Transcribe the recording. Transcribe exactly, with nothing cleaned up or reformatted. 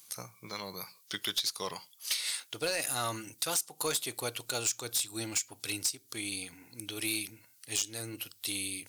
Та, дано да приключи скоро. Добре, а, това спокойствие, което казваш, което си го имаш по принцип и дори ежедневното ти